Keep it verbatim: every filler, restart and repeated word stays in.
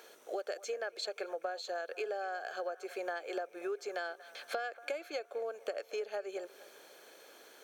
وتأتينا بشكل مباشر إلى هواتفنا إلى بيوتنا، فكيف يكون تأثير هذه